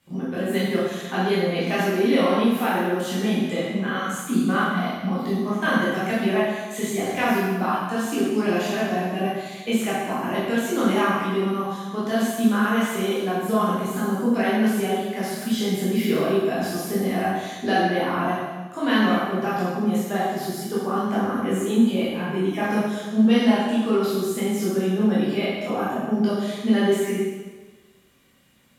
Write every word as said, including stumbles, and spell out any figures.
Come per esempio avviene nel caso dei leoni, fare velocemente una stima è molto importante per capire se sia il caso di battersi oppure lasciare perdere e scappare. Persino le api devono poter stimare se la zona che stanno coprendo sia ricca a sufficienza di fiori per sostenere l'alveare. Come hanno raccontato alcuni esperti sul sito Quanta Magazine, che ha dedicato un bell'articolo sul senso per i numeri che trovate appunto nella descrizione